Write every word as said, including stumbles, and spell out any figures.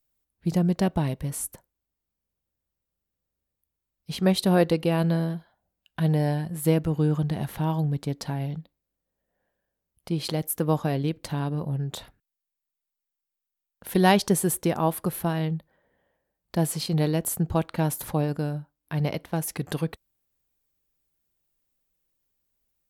wieder mit dabei bist. Ich möchte heute gerne eine sehr berührende Erfahrung mit dir teilen, die ich letzte Woche erlebt habe, und vielleicht ist es dir aufgefallen, dass ich in der letzten Podcast-Folge eine etwas gedrückte